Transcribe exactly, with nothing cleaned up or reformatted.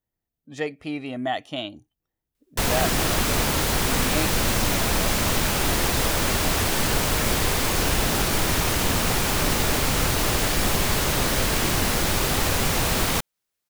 Jake Peavy and Matt Cain. That,